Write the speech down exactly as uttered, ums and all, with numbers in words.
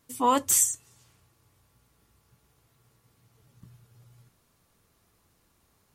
Fox.